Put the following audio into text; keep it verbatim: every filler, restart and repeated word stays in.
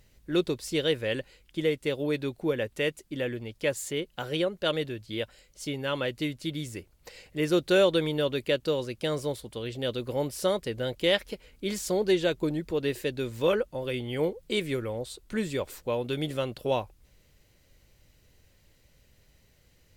L'autopsie révèle qu'il a été roué de coups à la tête, il a le nez cassé, rien ne permet de dire si une arme a été utilisée. Les auteurs, de mineurs de quatorze et quinze ans, sont originaires de Grande-Synthe et Dunkerque. Ils sont déjà connus pour des faits de vol en réunion et violence plusieurs fois en deux mille vingt-trois.